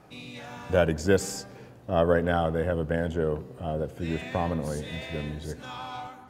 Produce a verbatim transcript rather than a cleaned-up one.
that exists uh, right now. They have a banjo uh, that figures prominently into their music.